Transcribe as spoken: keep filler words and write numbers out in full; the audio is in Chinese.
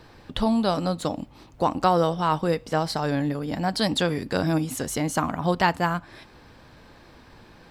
普通的那种广告的话会比较少有人留言。那这里就有一个很有意思的现象，然后大家